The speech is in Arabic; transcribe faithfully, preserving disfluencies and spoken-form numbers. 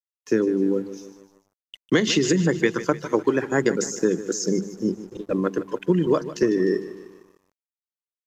ماشي، ذهنك بيتفتح وكل حاجة، بس بس لما تبقى طول الوقت